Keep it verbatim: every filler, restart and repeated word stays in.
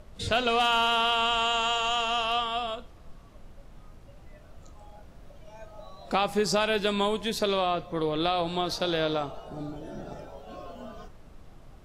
सलवात काफी सारे जमा ऊंची सलवात पढ़ो। अल्लाहुम्मा सल्ली अला